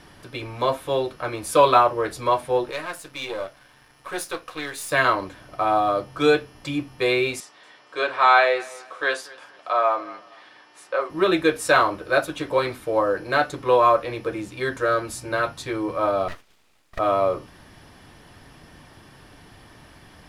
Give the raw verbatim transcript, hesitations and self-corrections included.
to be muffled. I mean, so loud where it's muffled. It has to be a crystal clear sound. Uh, good deep bass, good highs, crisp, um, a really good sound. That's what you're going for. Not to blow out anybody's eardrums, not to uh, uh,